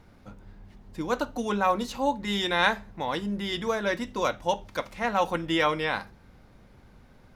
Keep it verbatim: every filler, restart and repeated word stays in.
ถือว่าตระกูลเรานี่โชคดีนะหมอยินดีด้วยเลยที่ตรวจพบกับแค่เราคนเดียวเนี่ย